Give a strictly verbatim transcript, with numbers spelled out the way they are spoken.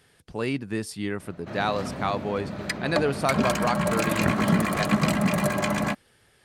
played this year for the Dallas Cowboys. I know there was talk about Brock Purdy.